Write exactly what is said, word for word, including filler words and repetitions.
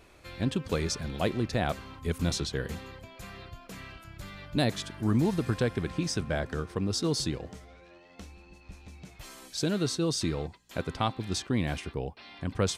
and to place and lightly tap if necessary. Next, remove the protective adhesive backer from the sill seal. Center the sill seal at the top of the screen astragal and press